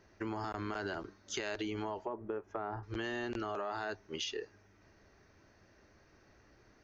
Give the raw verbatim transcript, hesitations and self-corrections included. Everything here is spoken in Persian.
محمدم. کریم آقا بفهمه ناراحت میشه.